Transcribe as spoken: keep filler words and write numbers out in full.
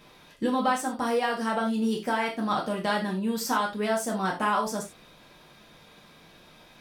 Lumabas ang pahayag habang hinihikayat ng mga otoridad ng New South Wales sa mga tao sa